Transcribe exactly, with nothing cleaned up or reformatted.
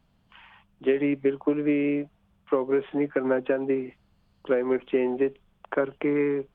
ਜਿਹੜੀ ਬਿਲਕੁਲ ਵੀ ਪ੍ਰੋਗਰੈਸ ਨਹੀਂ ਕਰਨਾ ਚਾਹੁੰਦੀ ਕਲਾਈਮੇਟ ਚੇਂਜ ਦੇ ਕਰਕੇ